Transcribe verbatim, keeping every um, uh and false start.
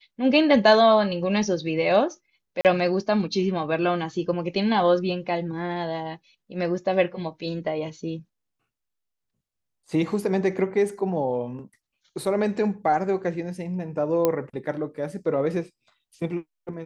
Nunca he intentado ninguno de sus videos, pero me gusta muchísimo verlo aún así, como que tiene una voz bien calmada y me gusta ver cómo pinta y así. Sí, justamente creo que es como solamente un par de ocasiones he intentado replicar lo que hace, pero a veces simplemente